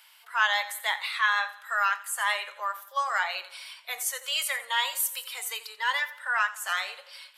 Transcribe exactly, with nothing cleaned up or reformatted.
products that have peroxide or fluoride. And so these are nice because they do not have peroxide.